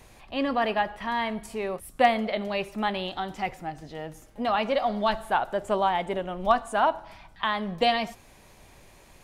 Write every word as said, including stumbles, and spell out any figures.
Ain't nobody got time to spend and waste money on text messages. No, I did it on WhatsApp. That's a lie. I did it on WhatsApp, and then I